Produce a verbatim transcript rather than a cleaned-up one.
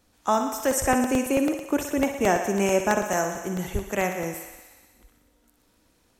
Ond does ganddi ddim gwrthwynebiad i neb arddel unrhyw grefydd.